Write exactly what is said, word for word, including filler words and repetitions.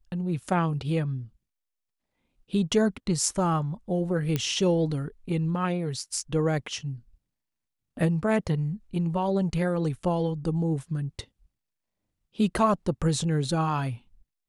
and we found him." He jerked his thumb over his shoulder in Myers' direction, and Breton involuntarily followed the movement. He caught the prisoner's eye,